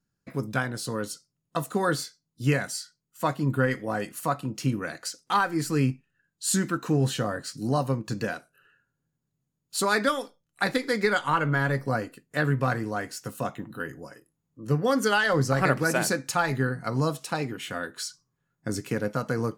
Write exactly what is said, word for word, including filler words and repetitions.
with dinosaurs, of course, yes, fucking great white, fucking T-Rex. Obviously, super cool sharks. Love them to death. So I don't, I think they get an automatic, like, everybody likes the fucking great white. The ones that I always like, I'm glad you said tiger. I love tiger sharks. As a kid, I thought they looked